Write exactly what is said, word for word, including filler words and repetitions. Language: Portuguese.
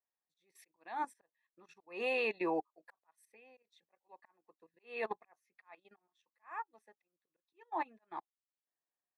de segurança no joelho, o capacete para colocar no cotovelo, para se cair não machucar? Você tem tudo aquilo ou ainda não?